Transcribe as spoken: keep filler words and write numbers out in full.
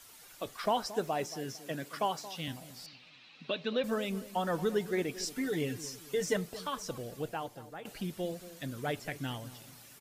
across devices and across channels. But delivering on a really great experience is impossible without the right people and the right technology.